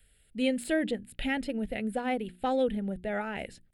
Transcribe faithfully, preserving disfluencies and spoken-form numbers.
The insurgents, panting with anxiety, followed him with their eyes.